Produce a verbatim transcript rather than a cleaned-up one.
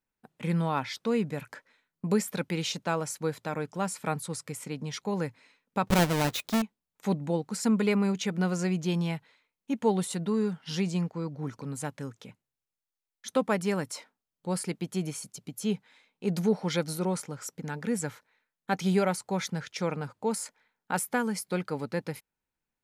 Ренуа Штойберг быстро пересчитала свой второй класс французской средней школы, поправила очки, футболку с эмблемой учебного заведения и полуседую жиденькую гульку на затылке. Что поделать, после пятидесяти пяти и двух уже взрослых спиногрызов от ее роскошных черных кос осталось только вот это